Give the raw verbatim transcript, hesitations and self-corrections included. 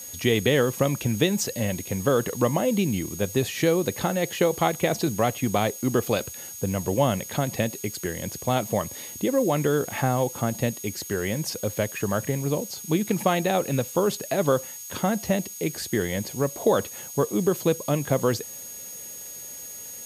Jay Baer from Convince and Convert, reminding you that this show, the Connex Show podcast, is brought to you by Uberflip, the number one content experience platform. Do you ever wonder how content experience affects your marketing results? Well, you can find out in the first ever Content Experience Report, where Uberflip uncovers